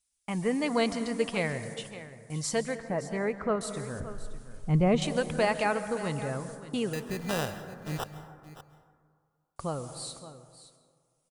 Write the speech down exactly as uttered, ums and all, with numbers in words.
And then they went into the carriage, and Cedric sat very close to her, and as she looked back out of the window, he looked at her. Close.